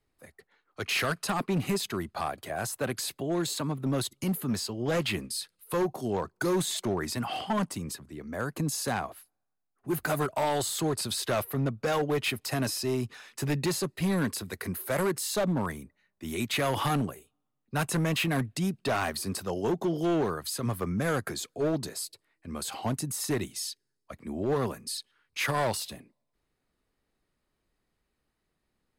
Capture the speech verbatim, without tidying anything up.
a chart-topping history podcast that explores some of the most infamous legends, folklore, ghost stories, and hauntings of the American South. We've covered all sorts of stuff from the Bell Witch of Tennessee to the disappearance of the Confederate submarine, the H L Hunley, not to mention our deep dives into the local lore of some of America's oldest and most haunted cities, like New Orleans, Charleston,